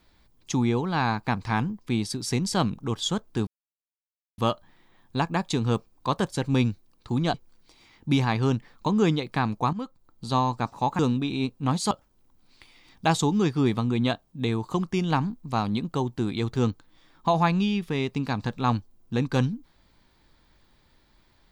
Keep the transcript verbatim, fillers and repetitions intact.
Chủ yếu là cảm thán vì sự xến xẩm đột xuất từ vợ. Lác đác trường hợp có tật giật mình, thú nhận. Bi hài hơn, có người nhạy cảm quá mức do gặp khó khăn thường bị nói sợ. Đa số người gửi và người nhận đều không tin lắm vào những câu từ yêu thương. Họ hoài nghi về tình cảm thật lòng, lấn cấn.